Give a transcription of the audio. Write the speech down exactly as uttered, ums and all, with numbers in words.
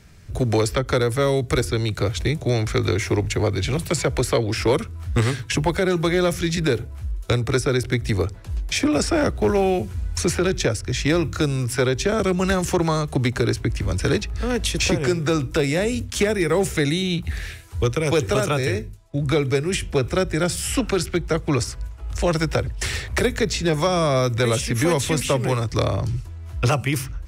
cubul ăsta care avea o presă mică, știi? Cu un fel de șurub, ceva de genul ăsta, se apăsa ușor uh-huh. și după care îl băgai la frigider, în presa respectivă. Și îl lăsai acolo să se răcească. Și el, când se răcea, rămânea în forma cubică respectivă, înțelegi? Ah, ce tare. Și când îl tăiai, chiar erau felii pătrate, pătrate, pătrate, cu gălbenuși pătrate, era super spectaculos. Foarte tare. Cred că cineva de la Sibiu a fost abonat la... La Pif?